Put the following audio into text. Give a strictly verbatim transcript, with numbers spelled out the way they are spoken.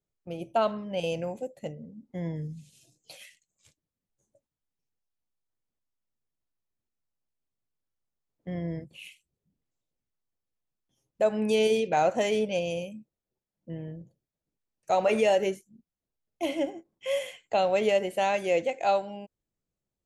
Mỹ Tâm nè, Noo Phước Thịnh. Ừ. Ừ. Đông Nhi, Bảo Thy nè. Ừ. Còn bây giờ thì còn bây giờ thì sao giờ chắc ông